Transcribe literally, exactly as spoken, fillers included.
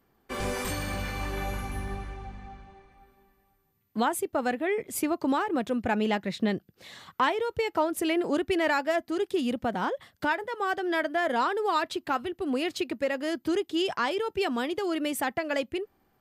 வாசிப்பவர்கள் சிவகுமார் மற்றும் பிரமிளா கிருஷ்ணன். ஐரோப்பிய கவுன்சிலின் உறுப்பினராக துருக்கி இருப்பதால் கடந்த மாதம் நடந்த ராணுவ ஆட்சி கவிழ்ப்பு முயற்சிக்கு பிறகு துருக்கி ஐரோப்பிய மனித உரிமை சட்டங்களை பின்